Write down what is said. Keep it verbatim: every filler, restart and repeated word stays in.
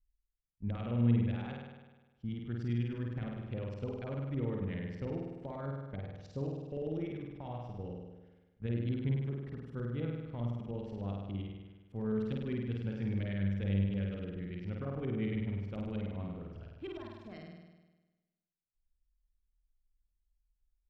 Not only that, he proceeded to recount a tale so out of the ordinary, so far-fetched, so wholly impossible, that you can for- forgive Constable Salopki for simply dismissing the man and saying he has other duties, and abruptly leaving him stumbling on the roadside. He left him.